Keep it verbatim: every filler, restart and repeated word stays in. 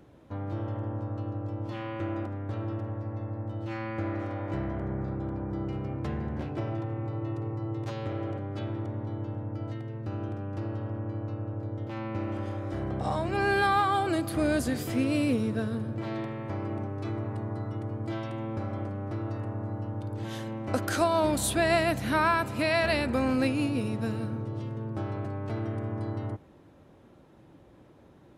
All alone it was a fever, a cold sweat, hot-headed believer.